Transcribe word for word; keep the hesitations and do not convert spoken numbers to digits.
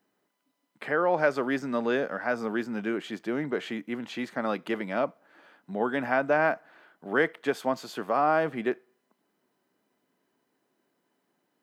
Carol has a reason to live, or has a reason to do what she's doing, but she even she's kind of like giving up. Morgan had that. Rick just wants to survive. He did.